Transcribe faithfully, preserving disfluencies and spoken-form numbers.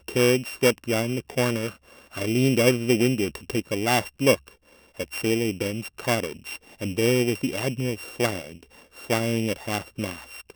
carriage stepped round the corner, I leaned out of the window to take a last look at Sailor Ben's cottage, and there was the Admiral's flag, flying at half-mast.